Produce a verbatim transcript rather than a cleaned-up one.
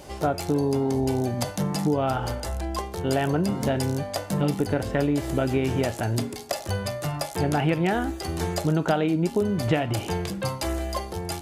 satu buah lemon dan daun peterseli sebagai hiasan. Dan akhirnya menu kali ini pun jadi.